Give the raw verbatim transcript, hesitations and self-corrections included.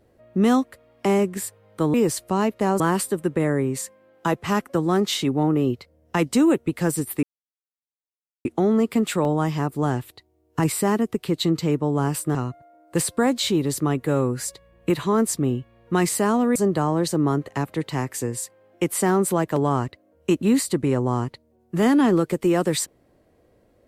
Milk, eggs, the is five thousand last of the berries. I pack the lunch she won't eat. I do it because it's the the only control I have left. I sat at the kitchen table last night. The spreadsheet is my ghost. It haunts me. My salary is one thousand dollars a month after taxes. It sounds like a lot. It used to be a lot. Then I look at the other side.